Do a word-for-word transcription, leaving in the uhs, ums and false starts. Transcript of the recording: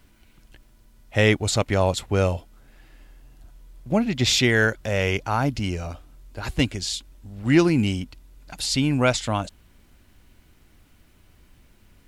Hey, what's up, y'all? It's Will. Wanted to just share a idea that I think is really neat. I've seen restaurants